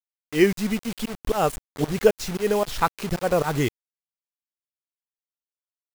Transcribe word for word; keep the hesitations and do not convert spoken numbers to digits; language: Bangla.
এলজিবিটিকিউ প্লাস অধিকার ছিনিয়ে নেওয়ার সাক্ষী থাকাটা রাগের।